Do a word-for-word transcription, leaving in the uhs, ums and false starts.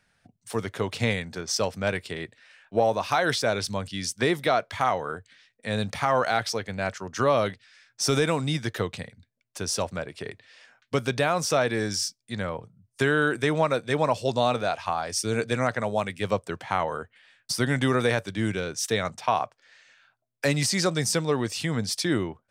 for the cocaine to self-medicate. While the higher status monkeys, they've got power, and then power acts like a natural drug, so they don't need the cocaine to self-medicate. But the downside is, you know, they're they want to they want to hold on to that high, so they're, they're not going to want to give up their power. So they're going to do whatever they have to do to stay on top. And you see something similar with humans too.